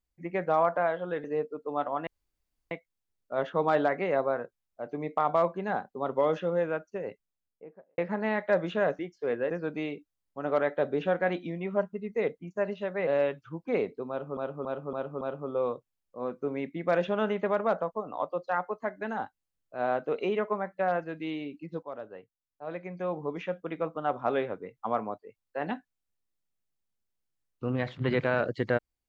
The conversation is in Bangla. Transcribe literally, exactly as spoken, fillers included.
দিকে যাওয়াটা আসলে যেহেতু তোমার অনেক আহ, সময় লাগে, আবার আহ, তুমি পাবাও কিনা, তোমার বয়স হয়ে যাচ্ছে। এখা- এখানে একটা বিষয় ফিক্স হয়ে যায় যে যদি মনে করো একটা বেসরকারি ইউনিভার্সিটিতে টিচার হিসেবে আহ, ঢুকে তোমার তোমার হলো ও, তুমি প্রিপারেশনও নিতে পারবা, তখন অত চাপও থাকবে না। আহ, তো এইরকম একটা যদি কিছু করা যায়, তাহলে কিন্তু ভবিষ্যৎ পরিকল্পনা ভালোই হবে আমার মতে, তাই না? তুমি আসলে যেটা যেটা